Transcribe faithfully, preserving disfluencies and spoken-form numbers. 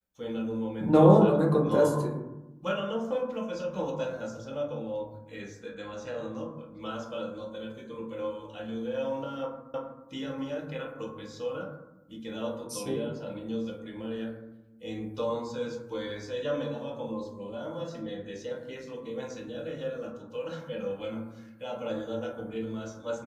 Fue en algún momento, o No, no sea, me contaste. no, bueno, no fue profesor como tal, hasta suena como este, demasiado, ¿no? Más para no tener título, pero ayudé a una tía mía que era profesora y que daba Sí. tutorías a niños de primaria. Entonces, pues ella me daba como los programas y me decía qué es lo que iba a enseñar. Ella era la tutora, pero bueno, era para ayudarla a cubrir más, más